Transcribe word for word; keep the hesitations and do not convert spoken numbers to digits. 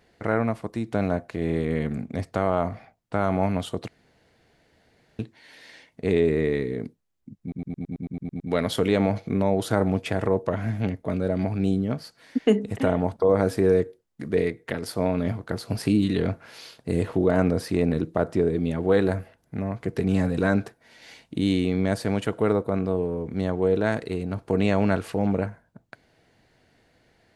agarrar una fotito en la que estaba, estábamos nosotros. eh, bueno, solíamos no usar mucha ropa cuando éramos niños. Estábamos todos así de, de calzones o calzoncillos, eh, jugando así en el patio de mi abuela, ¿no? Que tenía adelante. Y me hace mucho acuerdo cuando mi abuela eh, nos ponía una alfombra